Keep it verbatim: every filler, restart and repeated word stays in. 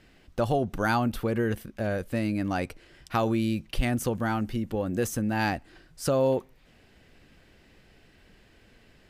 the whole brown Twitter th uh, thing and like how we cancel brown people and this and that. So